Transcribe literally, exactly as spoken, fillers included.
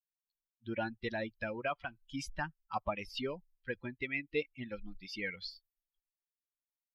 Durante la dictadura franquista apareció frecuentemente en los noticieros.